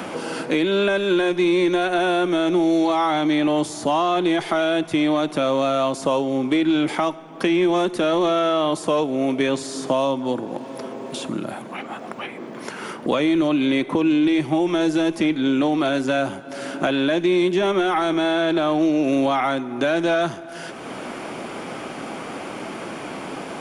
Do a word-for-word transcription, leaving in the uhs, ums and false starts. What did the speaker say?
إلا الذين آمنوا وعملوا الصالحات وتواصوا بالحق وتواصوا بالصبر. بسم الله الرحمن الرحيم. ويل لكل همزة لمزة الذي جمع مالا وعدده